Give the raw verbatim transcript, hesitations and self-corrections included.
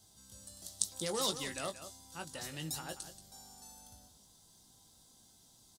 Yeah, we're all geared up. I have diamond hat.